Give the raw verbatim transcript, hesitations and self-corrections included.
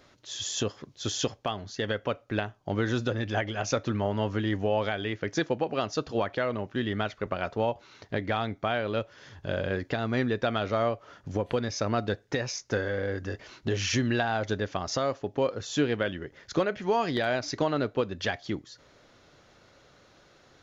tu, sur, tu surpenses. Il n'y avait pas de plan. On veut juste donner de la glace à tout le monde. On veut les voir aller. Fait que, tu sais, il ne faut pas prendre ça trop à cœur non plus, les matchs préparatoires. Euh, gagne, perd, là. Euh, quand même, l'état-major ne voit pas nécessairement de tests, euh, de, de jumelage de défenseurs. Il ne faut pas surévaluer. Ce qu'on a pu voir hier, c'est qu'on n'en a pas de Jack Hughes.